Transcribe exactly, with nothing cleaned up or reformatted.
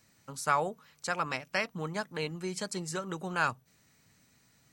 Tháng sáu, chắc là mẹ Tết muốn nhắc đến vi chất dinh dưỡng đúng không nào?